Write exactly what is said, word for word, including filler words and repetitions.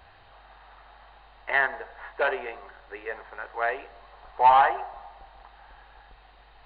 and studying the infinite way. Why?